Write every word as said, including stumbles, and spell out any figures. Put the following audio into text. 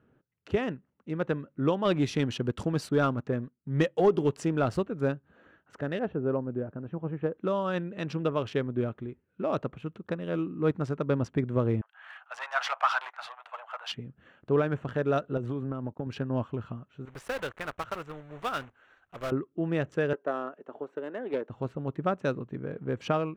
כן, אם אתם לא מרגישים שבתחום מסוים אתם מאוד רוצים לעשות את זה, אז כנראה שזה לא מדויק. אנשים חושבים שלא, אין, אין שום דבר שיהיה מדויק לי. לא, אתה פשוט כנראה לא התנסית במספיק דברים. אז זה עניין של הפחד להתנסות בדברים חדשים. אתה אולי מפחד לזוז מהמקום שנוח לך, שזה בסדר, כן, הפחד הזה הוא מובן, אבל הוא מייצר את, ה, את החוסר אנרגיה, את החוסר מוטיבציה הזאת, ו, ואפשר